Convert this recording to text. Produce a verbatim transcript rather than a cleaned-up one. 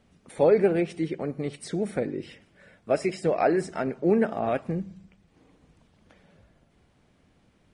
folgerichtig und nicht zufällig, was sich so alles an Unarten